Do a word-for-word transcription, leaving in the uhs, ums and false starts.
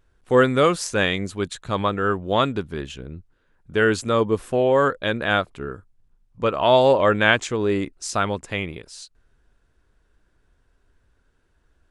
For in those things which come under one division, there is no before and after, but all are naturally simultaneous.